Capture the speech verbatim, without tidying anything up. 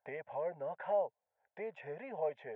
તે ફળ ન ખાઓ, તે ઝેરી હોય છે.